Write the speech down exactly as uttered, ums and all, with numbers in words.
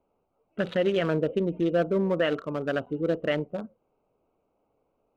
Passaríem, en definitiva, d'un model com el de la figura trenta